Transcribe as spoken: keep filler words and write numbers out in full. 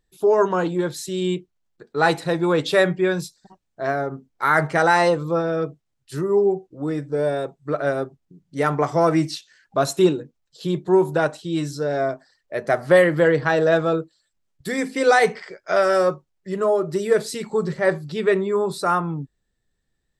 former U F C light heavyweight champions, um, Ankalaev uh, drew with uh, uh, Jan Blachowicz, but still he proved that he is uh, at a very, very high level. Do you feel like, uh, you know, the U F C could have given you some